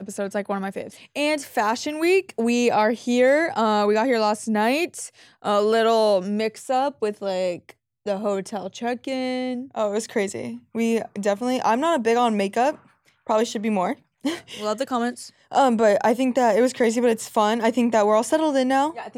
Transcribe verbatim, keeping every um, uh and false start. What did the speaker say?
episode's like one of my faves. And Fashion Week, we are here. Uh, we got here last night. A little mix up with like the hotel check-in. Oh, it was crazy. We definitely, I'm not a big on makeup. Probably should be more. Love the comments. Um, but I think that it was crazy, but it's fun. I think that we're all settled in now. Yeah, I think